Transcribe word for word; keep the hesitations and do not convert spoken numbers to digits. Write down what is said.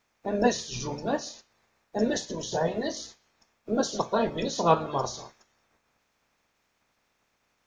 ama s tjumma-s, ama s tewseɛ-ines, ama s leqrayeb-ines ɣer lmersa.